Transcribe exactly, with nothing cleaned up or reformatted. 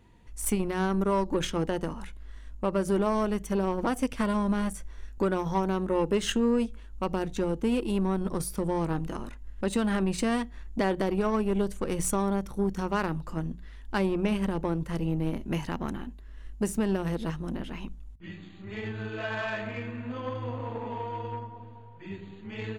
سینه‌ام را گشاده دار و به زلال تلاوت کلامت گناهانم را بشوی و بر جاده ایمان استوارم دار و چون همیشه در دریای لطف و احسانت غوطه‌ورم کن ای مهربان ترین مهربانان. بسم الله الرحمن الرحیم. بسم الله النور. بسم